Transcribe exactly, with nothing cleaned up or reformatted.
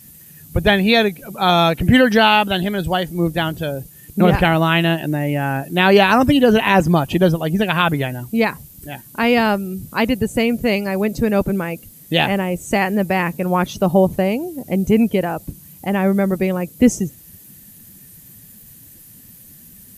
But then he had a uh, computer job. Then him and his wife moved down to North yeah. Carolina, and they uh, now, yeah, I don't think he does it as much. He does it like he's like a hobby guy now. Yeah, yeah. I um I did the same thing. I went to an open mic. Yeah. And I sat in the back and watched the whole thing and didn't get up. And I remember being like, "This is."